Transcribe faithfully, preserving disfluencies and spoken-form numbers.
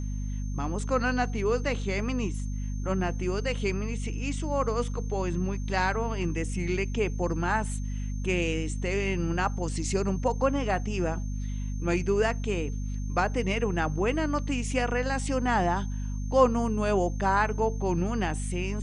Vamos con los nativos de Géminis. Los nativos de Géminis y su horóscopo es muy claro en decirle que por más que esté en una posición un poco negativa, no hay duda que va a tener una buena noticia relacionada con un nuevo cargo, con un ascenso,